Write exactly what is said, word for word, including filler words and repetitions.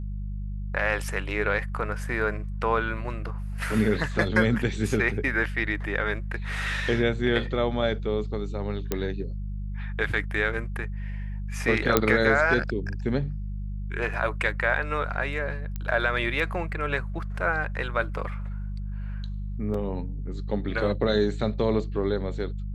Ese libro es conocido en todo el mundo. Universalmente, sí. Sí, definitivamente. Ese ha sido el Eh, trauma de todos cuando estábamos en el colegio. efectivamente. Sí, Porque al aunque revés que acá, tú, dime. eh, aunque acá no haya, a la mayoría como que no les gusta el Baldor. No, es complicado. No, Por ahí están todos los problemas, ¿cierto?